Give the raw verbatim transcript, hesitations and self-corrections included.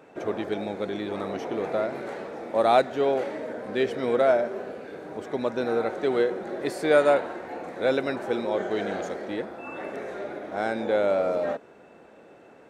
छोटी फिल्मों का रिलीज़ होना मुश्किल होता है और आज जो देश में हो रहा है उसको मद्देनज़र रखते हुए इससे ज़्यादा रेलेवेंट फिल्म और कोई नहीं हो सकती है। एंड